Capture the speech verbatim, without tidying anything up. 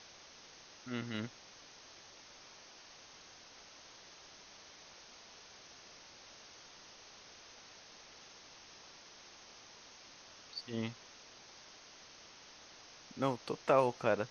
Uhum. Sim. Não, total, cara.